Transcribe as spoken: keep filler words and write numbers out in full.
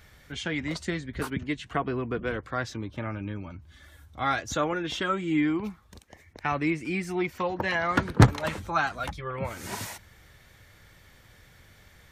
I'm going to show you these two because we can get you probably a little bit better price than we can on a new one. Alright, so I wanted to show you how these easily fold down and lay flat like you were wanting.